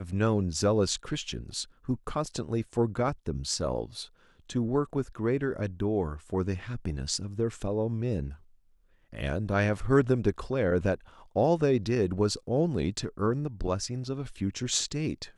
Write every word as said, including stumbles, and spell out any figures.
I've known zealous Christians who constantly forgot themselves to work with greater ardor for the happiness of their fellow men. And I have heard them declare that all they did was only to earn the blessings of a future state.